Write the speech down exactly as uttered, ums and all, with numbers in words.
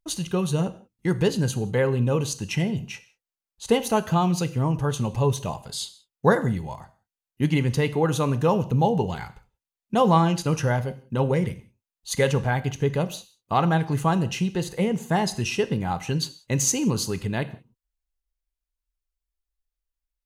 Postage goes up, your business will barely notice the change. Stamps dot com is like your own personal post office, wherever you are. You can even take orders on the go with the mobile app. No lines, no traffic, no waiting. Schedule package pickups, automatically find the cheapest and fastest shipping options, and seamlessly connect